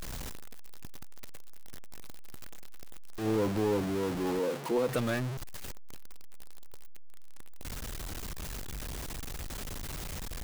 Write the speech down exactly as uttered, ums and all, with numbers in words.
Boa, boa, boa, boa. Corra também.